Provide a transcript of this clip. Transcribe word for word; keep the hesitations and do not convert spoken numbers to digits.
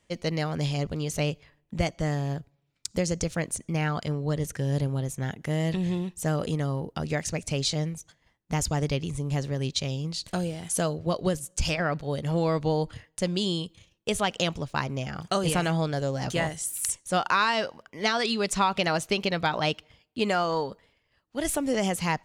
hit the nail on the head when you say that the there's a difference now in what is good and what is not good. Mm-hmm. So, you know, your expectations, that's why the dating scene has really changed. Oh, yeah. So what was terrible and horrible to me, it's like amplified now. Oh, it's yeah. on a whole nother level. Yes. So I, now that you were talking, I was thinking about like, you know, what is something that has happened